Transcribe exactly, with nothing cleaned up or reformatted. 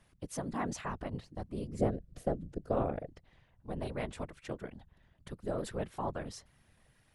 It sometimes happened that the exempts of the guard, when they ran short of children, took those who had fathers.